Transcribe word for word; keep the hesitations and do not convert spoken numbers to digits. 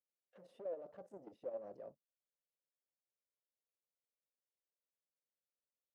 他需要辣，他自己需要辣椒。